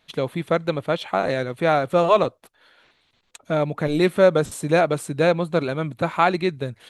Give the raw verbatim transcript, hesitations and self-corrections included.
مش لو في فرده ما فيهاش حق، يعني لو فيها فيها غلط آه، مكلفه، بس لا، بس ده مصدر الامان بتاعها عالي جدا.